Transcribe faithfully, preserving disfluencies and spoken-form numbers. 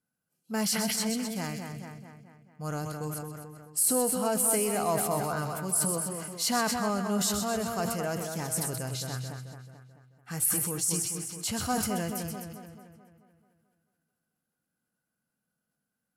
مشهد چه می کردی؟ مراد گفت صبح‌ها سیر آفاق و انفس و شب‌ها نشخوار خاطراتی که از تو داشتم. هستی پرسید چه خاطراتی؟